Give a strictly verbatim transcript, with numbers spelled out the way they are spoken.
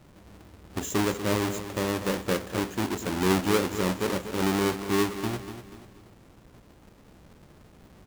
The Singaporeans care that their country is a major example of animal cruelty.